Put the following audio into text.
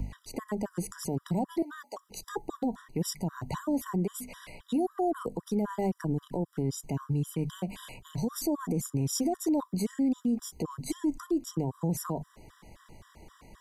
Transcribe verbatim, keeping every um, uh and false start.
北方息子さん、トラブルマート、北ポの吉川太郎さんです。イオンモール沖縄ライカムにオープンしたお店で、放送はですね、しがつのじゅうににちとじゅうくにちの放送。